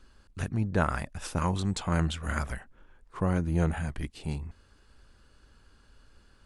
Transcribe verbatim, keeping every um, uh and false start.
"Let me die a thousand times rather," cried the unhappy king.